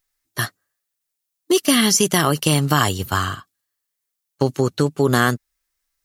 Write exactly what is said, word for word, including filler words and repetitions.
Mikähän sitä oikein vaivaa? Pupu tupunaan